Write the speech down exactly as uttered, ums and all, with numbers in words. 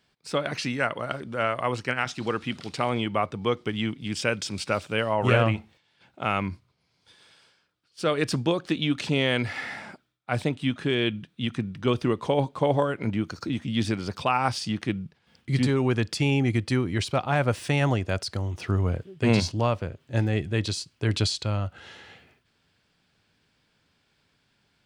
So actually, yeah, uh, I was going to ask you what are people telling you about the book, but you you said some stuff there already. Yeah. Um, so it's a book that you can, I think you could you could go through a co- cohort and you could, you could use it as a class. You could you could do, do it with a team. You could do it your spouse. I have a family that's going through it. They mm. just love it, and they they just they're just. Uh,